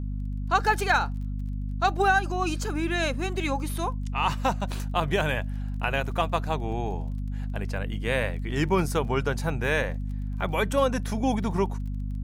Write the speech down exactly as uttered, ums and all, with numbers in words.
아 깜짝이야. 아 뭐야 이거 이 차 왜 이래? 회원들이 여기 있어? 아, 아 미안해. 아 내가 또 깜빡하고. 아니 있잖아 이게 그 일본서 몰던 차인데 아 멀쩡한데 두고 오기도 그렇고